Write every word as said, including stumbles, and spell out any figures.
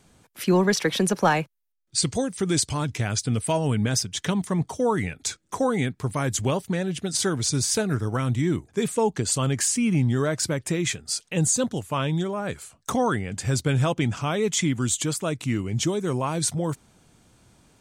Fuel restrictions apply. Support for this podcast and the following message come from Corient. Corient provides wealth management services centered around you. They focus on exceeding your expectations and simplifying your life. Corient has been helping high achievers just like you enjoy their lives more.